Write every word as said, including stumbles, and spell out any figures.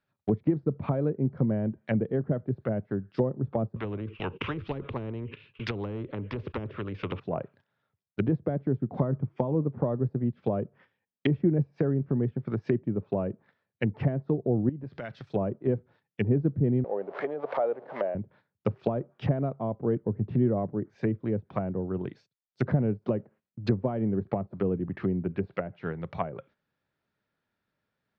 which gives the pilot in command and the aircraft dispatcher joint responsibility for pre-flight planning, delay, and dispatch release of the flight. The dispatcher is required to follow the progress of each flight, issue necessary information for the safety of the flight, and cancel or redispatch a flight if, in his opinion or in the opinion of the pilot in command, the flight cannot operate or continue to operate safely as planned or released. So kind of like dividing the responsibility between the dispatcher and the pilot.